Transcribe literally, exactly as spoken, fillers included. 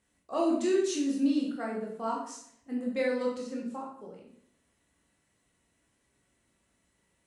"Oh, do choose me," cried the fox, and the bear looked at him thoughtfully.